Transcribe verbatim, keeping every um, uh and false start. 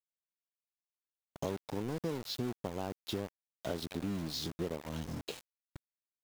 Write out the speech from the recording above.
El color del seu pelatge és gris groguenc.